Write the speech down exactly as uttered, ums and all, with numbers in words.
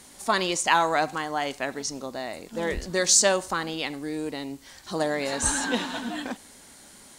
funniest hour of my life every single day. They're, they're so funny and rude and hilarious.